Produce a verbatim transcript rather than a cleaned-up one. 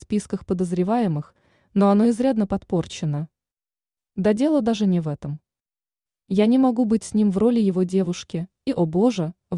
в списках подозреваемых, но оно изрядно подпорчено. Да дело даже не в этом. Я не могу быть с ним в роли его девушки, и, о боже,